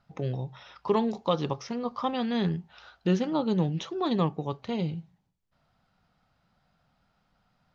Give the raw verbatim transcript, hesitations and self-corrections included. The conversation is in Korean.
본 거. 그런 것까지 막 생각하면은 내 생각에는 엄청 많이 나올 것 같아.